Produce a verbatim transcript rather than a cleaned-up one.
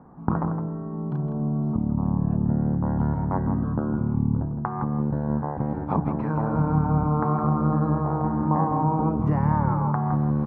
Hope you come on down.